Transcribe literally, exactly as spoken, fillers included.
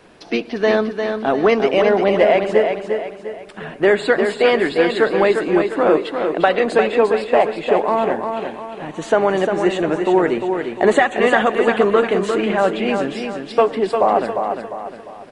speak to them, uh, when to enter, when to exit. There are certain standards, there are certain ways that you approach, and by doing so you show respect, you show honor uh, to someone in a position of authority. And this afternoon I hope that we can look and see how Jesus spoke to his Father.